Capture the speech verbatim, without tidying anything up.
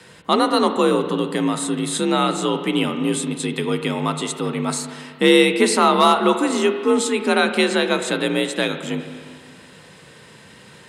あなたの声を届けますリスナーズオピニオン、ニュースについてご意見をお待ちしております。えー、今朝はろくじじゅっぷん過ぎから経済学者で明治大学准